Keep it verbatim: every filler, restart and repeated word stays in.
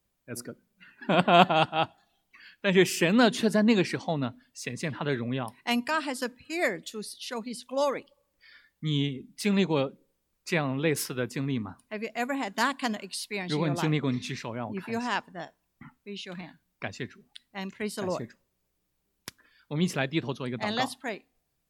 That's good. 但是神呢，却在那个时候呢，显现他的荣耀。And God has appeared to show His glory. 你经历过这样类似的经历吗？ Have you ever had that kind of experience? 如果你经历过，你举手让我看。If you have that, raise your hand. 感谢主。And praise the Lord. 感谢主。我们一起来低头做一个祷告。And let's pray.